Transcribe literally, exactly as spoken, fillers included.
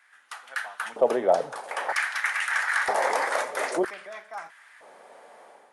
Muito obrigado.